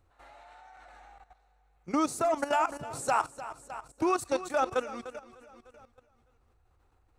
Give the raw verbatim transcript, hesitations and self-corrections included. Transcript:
Nous sommes là pour ça. Tout ce que Dieu est en train de nous dire.